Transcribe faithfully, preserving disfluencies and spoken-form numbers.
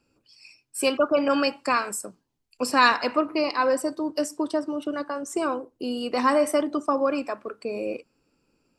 Siento que no me canso. O sea, es porque a veces tú escuchas mucho una canción y deja de ser tu favorita porque